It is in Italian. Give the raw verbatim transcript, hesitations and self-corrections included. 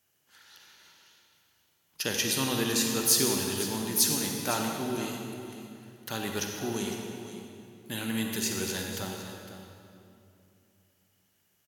Cioè ci sono delle situazioni, delle condizioni tali, cui, tali per cui nella mente si presenta